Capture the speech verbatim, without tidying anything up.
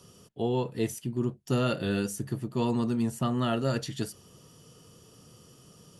O eski grupta e, sıkı fıkı olmadığım insanlar da açıkçası